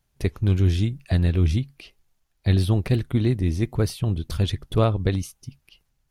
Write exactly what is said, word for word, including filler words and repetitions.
Technologie analogique, elles ont calculé des équations de trajectoire balistique.